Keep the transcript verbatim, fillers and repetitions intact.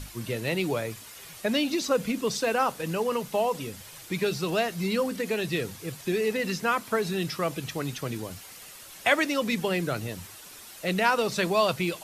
again anyway. And then you just let people set up, and no one will fault you. Because the let, you know what they're going to do? If, the, if it is not President Trump in twenty twenty-one, everything will be blamed on him. And now they'll say, well, if he